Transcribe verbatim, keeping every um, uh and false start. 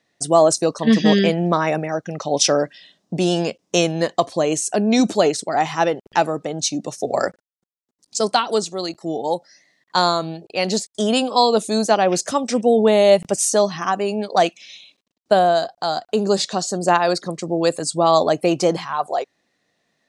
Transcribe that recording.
as well as feel comfortable mm-hmm. in my American culture, being in a place, a new place where I haven't ever been to before. So that was really cool. Um, and just eating all the foods that I was comfortable with, but still having like the uh, English customs that I was comfortable with as well. Like they did have like